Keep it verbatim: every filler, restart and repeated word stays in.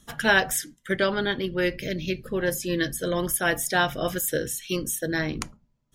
Clerks predominantly work in headquarters units alongside staff officers, hence the name.